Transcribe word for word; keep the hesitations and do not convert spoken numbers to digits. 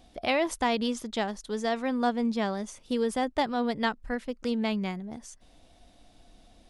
If Aristides the just was ever in love and jealous, he was at that moment not perfectly magnanimous.